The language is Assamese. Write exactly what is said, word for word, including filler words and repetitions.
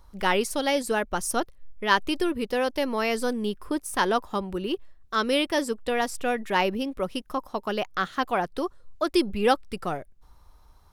গাড়ী চলাই যোৱাৰ পাছত ৰাতিটোৰ ভিতৰতে মই এজন নিখুঁত চালক হ'ম বুলি আমেৰিকা যুক্তৰাষ্ট্ৰৰ ড্ৰাইভিং প্ৰশিক্ষকসকলে আশা কৰাটো অতি বিৰক্তিকৰ।